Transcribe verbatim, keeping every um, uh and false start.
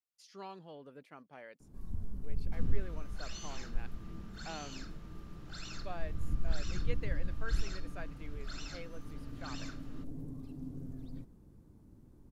stronghold of the Trump pirates, which I really want to stop calling them that. Um, but uh, they get there, and the first thing they decide to do is, hey, let's do some shopping.